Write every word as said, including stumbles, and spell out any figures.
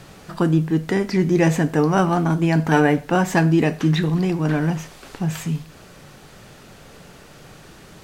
Mercredi peut-être, jeudi la Saint-Thomas, vendredi on ne travaille pas, samedi la petite journée, voilà, là c'est passé.